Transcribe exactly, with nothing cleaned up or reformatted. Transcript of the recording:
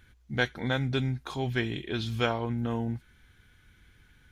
Bec-Lendon Cove is well known.